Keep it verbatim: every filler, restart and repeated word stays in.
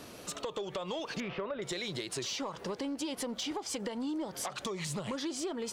Кто-то утонул, и еще налетели индейцы. Черт, вот индейцам чего всегда не имется? А кто их знает? Мы же земли